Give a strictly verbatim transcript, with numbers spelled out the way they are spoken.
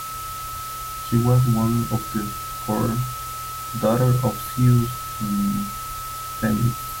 She was one of the four daughters of Zeus and Themis.